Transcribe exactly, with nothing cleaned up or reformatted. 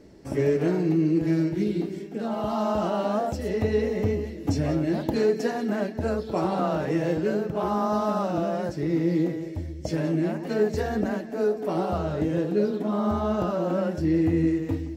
रंग विराजे जनक जनक पायल बाजे, जनक जनक पायल बाजे।